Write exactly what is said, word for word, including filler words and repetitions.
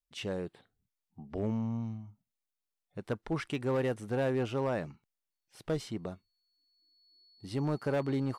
отвечают «бум». Это пушки говорят «здравия желаем». Спасибо. Зимой корабли не